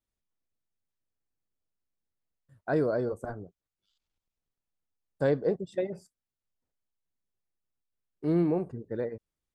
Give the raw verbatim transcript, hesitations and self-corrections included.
ايوه ايوه فاهمك. طيب انت شايف. مم، ممكن تلاقي.